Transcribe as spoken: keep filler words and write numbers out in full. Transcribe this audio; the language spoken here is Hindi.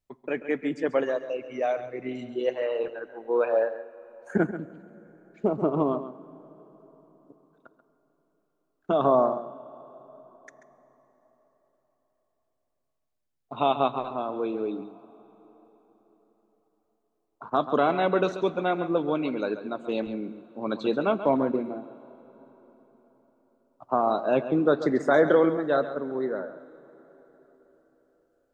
ट्रक के पीछे पड़ जाता है कि यार मेरी ये है, मेरे को वो है। हाँ हाँ हाँ हाँ हाँ, वही वही। हाँ पुराना है बट उसको इतना मतलब वो नहीं मिला जितना फेम होना चाहिए था ना कॉमेडी में। हाँ एक्टिंग तो अच्छी थी, साइड रोल में ज्यादातर वो ही रहा है।